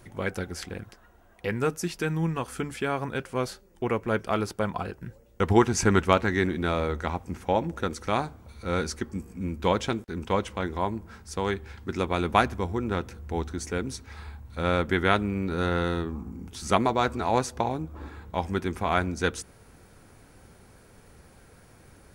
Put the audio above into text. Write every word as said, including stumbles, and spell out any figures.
weitergeslammt. Ändert sich denn nun nach fünf Jahren etwas oder bleibt alles beim Alten? Der Protest-Slam wird weitergehen in der gehabten Form, ganz klar. Es gibt in Deutschland, im deutschsprachigen Raum, sorry, mittlerweile weit über hundert Poetry Slams. Wir werden Zusammenarbeiten ausbauen, auch mit dem Verein selbst.